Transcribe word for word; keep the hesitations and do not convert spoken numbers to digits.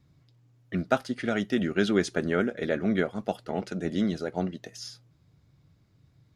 Une particularité du réseau espagnol est la longueur importante des lignes à grande vitesse.